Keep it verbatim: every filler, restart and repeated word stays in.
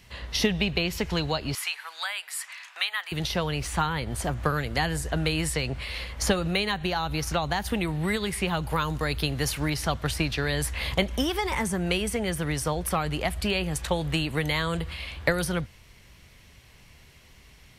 Should be basically what you see. Her legs may not even show any signs of burning. That is amazing. So it may not be obvious at all. That's when you really see how groundbreaking this RECELL procedure is. And even as amazing as the results are, the F D A has told the renowned Arizona